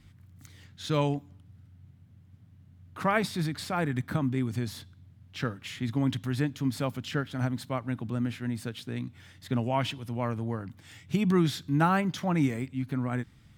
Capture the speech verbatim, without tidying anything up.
So Christ is excited to come be with his church. He's going to present to himself a church not having spot, wrinkle, blemish, or any such thing. He's going to wash it with the water of the word. Hebrews nine twenty-eight, you can write it